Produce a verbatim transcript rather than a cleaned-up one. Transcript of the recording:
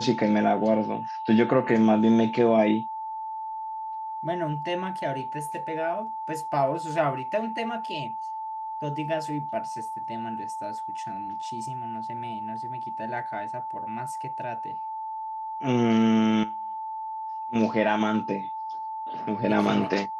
música y me la guardo. Entonces yo creo que más bien me quedo ahí. Bueno, un tema que ahorita esté pegado, pues pa' vos, o sea, ahorita un tema que tú digas, uy, parce, este tema lo he estado escuchando muchísimo, no se me, no se me quita de la cabeza por más que trate. Mm, mujer amante. Mujer amante.